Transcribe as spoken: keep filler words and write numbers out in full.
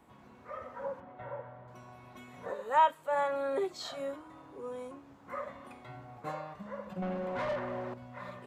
I'd finally let you in.